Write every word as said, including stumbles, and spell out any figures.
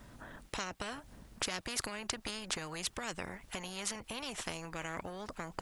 Papa, Jappy's going to be Joey's brother, and he isn't anything but our old uncle.